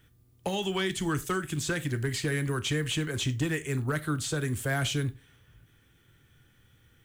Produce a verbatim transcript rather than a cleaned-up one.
all the way to her third consecutive Big Sky Indoor Championship, and she did it in record-setting fashion.